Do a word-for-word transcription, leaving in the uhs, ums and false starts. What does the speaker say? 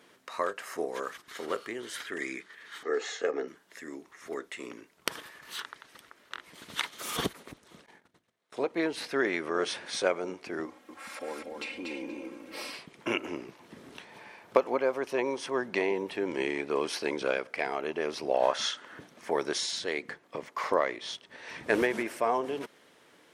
Part four, Philippians three, verse seven through fourteen. Philippians three, verse seven through fourteen. But whatever things were gained to me, those things I have counted as loss for the sake of Christ, and may be found in